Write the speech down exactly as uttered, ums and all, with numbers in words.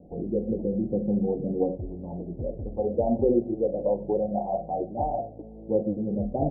So you get like twenty percent more than what you would normally get. So for example, if you get about four and a half, five lakhs, what you in a company,